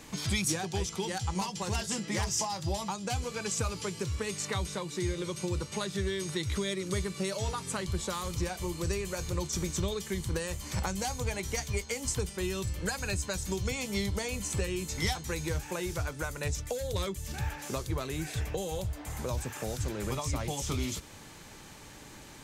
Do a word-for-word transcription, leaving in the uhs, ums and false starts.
Street yeah, the bus club, yeah, Mount Pleasant, B L five one. And then we're going to celebrate the big Scouse house here in Liverpool with the pleasure rooms, the aquarium, Wigan Pier, all that type of sounds, yeah. We're with Ian Redman, Ultrabeats and all the crew for there. And then we're going to get you into the field, Reminisce Festival, me and you, main stage, yeah. and bring you a flavour of Reminisce, all out, without your wellies, or without a Portaloo. Without your Portaloos.